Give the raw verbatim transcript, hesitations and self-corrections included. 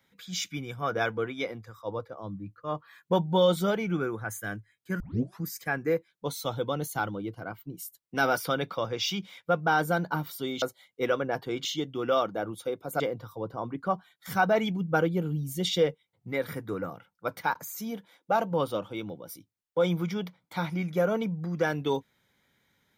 پیشبینی‌ها درباره انتخابات آمریکا با بازاری روبرو هستند که پوسکنده با صاحبان سرمایه طرف نیست. نوسان کاهشی و بعضاً افزایش از اعلام نتایج دلار در روزهای پس از انتخابات آمریکا خبری بود برای ریزش نرخ دلار و تأثیر بر بازارهای موازی. با این وجود تحلیلگرانی بودند و